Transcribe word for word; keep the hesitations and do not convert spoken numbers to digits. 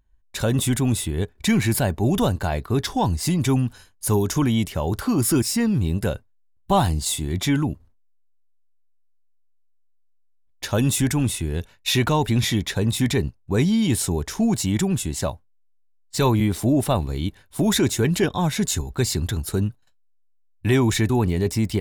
禅区中学正是在不断改革创新中走出了一条特色鲜明的办学之路。禅区中学是高平市禅区镇唯一一所初级中学校，教育服务范围辐射全镇二十九个行政村，六十多年的积淀